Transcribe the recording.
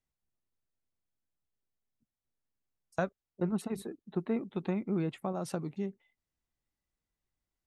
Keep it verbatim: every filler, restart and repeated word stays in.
Sabe? Eu não sei se tu tem, tu tem, eu ia te falar, sabe o quê?